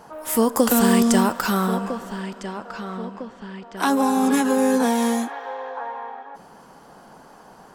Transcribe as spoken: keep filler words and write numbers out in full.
Vocalfy dot com. I won't ever let